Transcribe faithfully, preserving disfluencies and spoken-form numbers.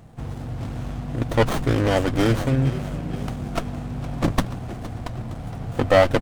touchscreen navigation, the backup